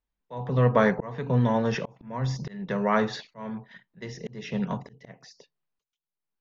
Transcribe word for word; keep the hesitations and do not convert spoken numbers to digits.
Popular biographical knowledge of Marsden derives from this edition of the text.